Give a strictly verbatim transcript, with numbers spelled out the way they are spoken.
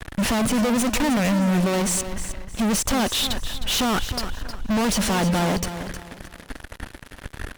I fancied there was a tremor in her voice. He was touched, shocked, mortified by it.